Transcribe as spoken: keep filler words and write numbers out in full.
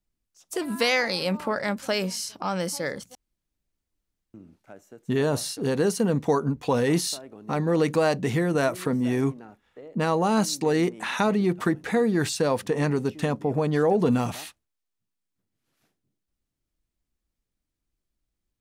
It's a very important place on this earth. Yes, it is an important place. I'm really glad to hear that from you. Now, lastly, how do you prepare yourself to enter the temple when you're old enough?